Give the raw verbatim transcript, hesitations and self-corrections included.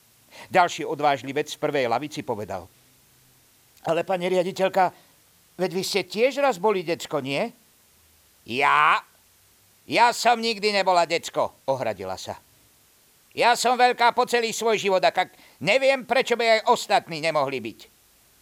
Ďalší odvážlivec v prvej lavici povedal: Ale pani riaditeľka, veď vy ste tiež raz boli decko, nie? Ja? Ja som nikdy nebola decko, ohradila sa. Ja som veľká po celý svoj život a kak neviem, prečo by aj ostatní nemohli byť.